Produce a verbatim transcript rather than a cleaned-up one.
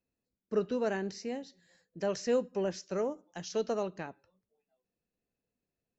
Protuberàncies del seu plastró a sota del cap.